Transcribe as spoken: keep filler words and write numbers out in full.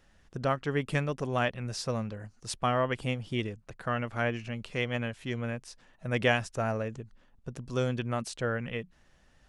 The doctor rekindled the light in the cylinder. The spiral became heated. The current of hydrogen came in in a few minutes, and the gas dilated, but the balloon did not stir an it.